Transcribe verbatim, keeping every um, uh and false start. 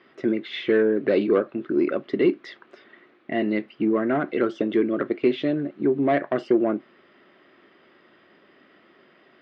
to make sure that you are completely up to date. And if you are not, it'll send you a notification. You might also want